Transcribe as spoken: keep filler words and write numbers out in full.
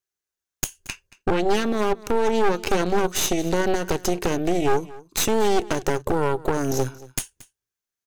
Wanyama wa pori wakiamua kushindana katika mbio, chui atakuwa wa kwanza.